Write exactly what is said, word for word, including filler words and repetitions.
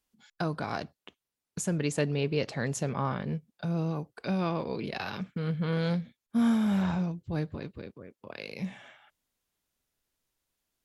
Oh God. Somebody said maybe it turns him on. Oh, oh yeah. Mm-hmm. Oh boy, boy, boy, boy, boy.